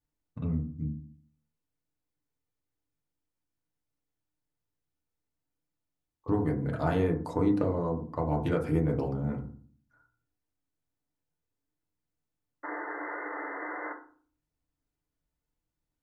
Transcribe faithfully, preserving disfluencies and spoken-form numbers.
음, 음. 그러겠네. 아예 거의 다가 마비가 되겠네, 너는.